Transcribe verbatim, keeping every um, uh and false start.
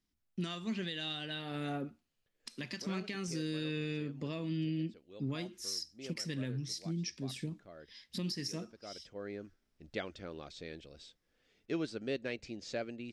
Non, avant j'avais la la la quatre-vingt-quinze euh, Brown White. Je crois que c'est de la mousseline, je suis pas sûr. Il me semble que c'est ça. In downtown Los Angeles. It was the mid nineteen seventies.